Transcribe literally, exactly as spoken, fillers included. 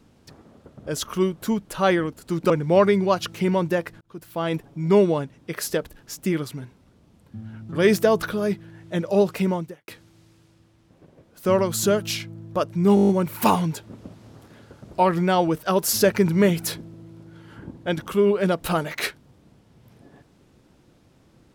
As crew too tired to do when the morning watch came on deck could find no one except steersman. Raised outcry and all came on deck. Thorough search, but no one found. Are now without second mate, and crew in a panic.